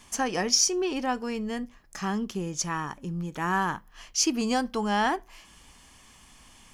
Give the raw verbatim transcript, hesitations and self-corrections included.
서 열심히 일하고 있는 관계자입니다. 십이 년 동안